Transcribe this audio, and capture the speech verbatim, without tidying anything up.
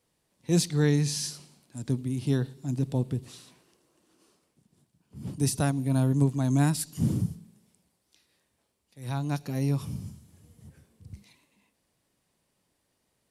His grace uh, to be here on the pulpit. This time, I'm gonna remove my mask. Kay hanga kayo.